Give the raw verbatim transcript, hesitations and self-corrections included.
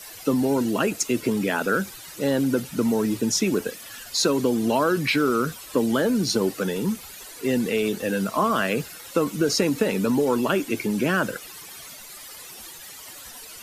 the more light it can gather, and the, the more you can see with it. So the larger the lens opening in a in an eye, the, the same thing, the more light it can gather.